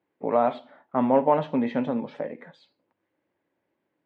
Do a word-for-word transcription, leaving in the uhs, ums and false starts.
polars amb molt bones condicions atmosfèriques.